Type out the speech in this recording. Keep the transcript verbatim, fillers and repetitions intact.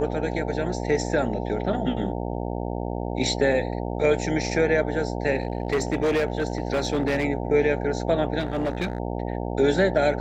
laboratuvardaki yapacağımız testi anlatıyor, tamam mı? İşte ölçümü şöyle yapacağız, te- testi böyle yapacağız, titrasyon deneyini böyle yapıyoruz falan filan anlatıyor. Özellikle